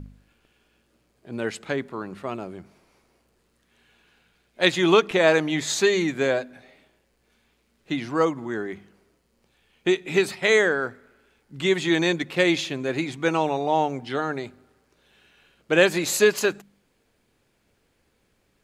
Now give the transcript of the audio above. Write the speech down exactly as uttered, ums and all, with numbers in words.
And there's paper in front of him. As you look at him, you see that he's road weary. His hair gives you an indication that he's been on a long journey. But as he sits at